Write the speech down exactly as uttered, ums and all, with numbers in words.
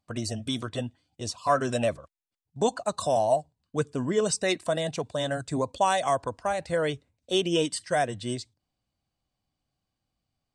properties in Beaverton is harder than ever. Book a call with the Real Estate Financial Planner to apply our proprietary eighty-eight strategies